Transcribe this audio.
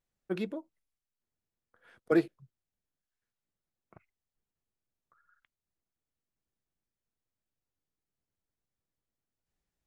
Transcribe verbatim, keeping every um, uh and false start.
equipo? Por ej-